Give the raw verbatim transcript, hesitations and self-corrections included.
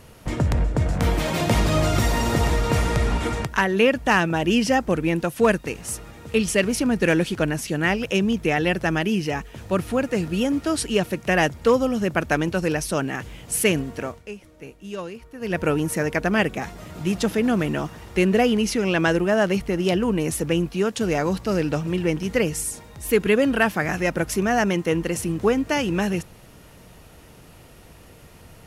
Alerta amarilla por vientos fuertes. El Servicio Meteorológico Nacional emite alerta amarilla por fuertes vientos y afectará a todos los departamentos de la zona centro, este y oeste de la provincia de Catamarca. Dicho fenómeno tendrá inicio en la madrugada de este día lunes veintiocho de agosto del dos mil veintitrés. Se prevén ráfagas de aproximadamente entre cincuenta y más de